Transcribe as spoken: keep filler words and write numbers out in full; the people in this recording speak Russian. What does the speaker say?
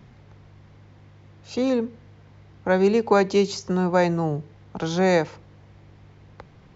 фильм про великую отечественную войну ржев